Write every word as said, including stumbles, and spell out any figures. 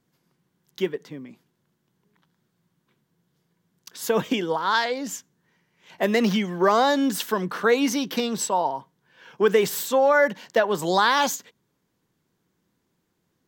Give it to me. So he lies, and then he runs from crazy King Saul with a sword that was last